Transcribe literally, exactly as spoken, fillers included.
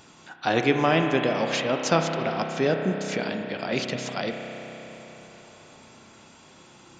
Allgemein wird er auch scherzhaft oder abwertend für einen Bereich der Freiburger